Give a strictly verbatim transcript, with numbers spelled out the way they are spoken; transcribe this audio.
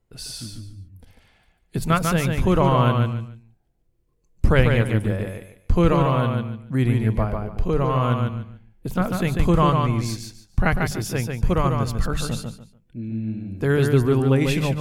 it's not, it's not saying, saying put on praying, praying every day, day. Put, put on reading, reading your Bible. Bible. Put, put on, it's not, it's not saying, saying put on these practices, saying put on this person. person. Mm. There is there the relational